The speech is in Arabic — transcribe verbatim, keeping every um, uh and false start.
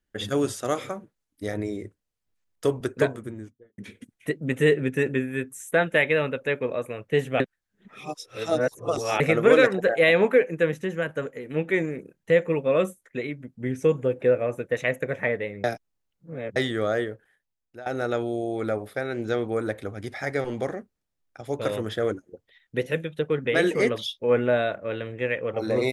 مشاوي الصراحة يعني توب التوب لا، بالنسبة لي. بت... بت... بت... بتستمتع كده وانت بتاكل اصلا تشبع. حص- حص- بس هو بص لكن انا بقول البرجر لك بت... يعني ممكن انت مش تشبع، انت ممكن تاكل خلاص تلاقيه بي- بيصدك كده، خلاص انت مش عايز تاكل حاجه تاني. تمام. ايوه ايوه. لا انا لو لو فعلا زي ما بقول لك لو هجيب حاجة من بره هفكر في اه، المشاوي الاول. بتحب بتاكل ما بعيش ولا لقيتش ولا ولا من غير ولا ولا برز؟ ايه؟